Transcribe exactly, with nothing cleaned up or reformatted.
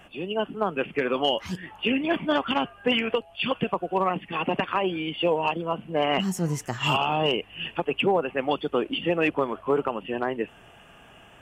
じゅうにがつなんですけれども、はい、じゅうにがつなのかなっていうと、ちょっとやっぱ心なしか暖かい印象はありますね。あ、そうですか。はい。はい。さて今日はですね、もうちょっと一斉のいい声も聞こえるかもしれないんです